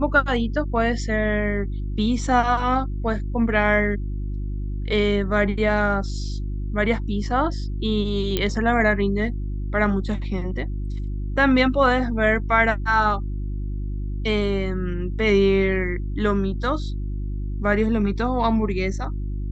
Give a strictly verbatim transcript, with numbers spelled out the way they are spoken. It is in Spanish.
bocaditos, puede ser pizza, puedes comprar eh, varias, varias pizzas y esa la verdad rinde para mucha gente. También podés ver para em, pedir lomitos, varios lomitos o hamburguesa.